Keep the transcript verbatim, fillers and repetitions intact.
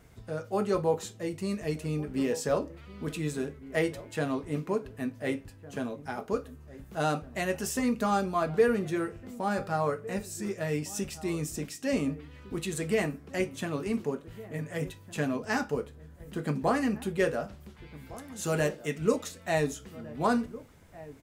uh, AudioBox eighteen eighteen V S L, which is an eight channel input and eight channel output. Um, and at the same time, my Behringer Firepower F C A sixteen sixteen, which is again eight channel input and eight channel output, to combine them together so that it looks as one